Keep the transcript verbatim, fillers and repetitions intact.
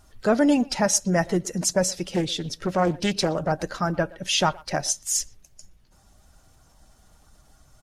Governing test methods and specifications provide detail about the conduct of shock tests.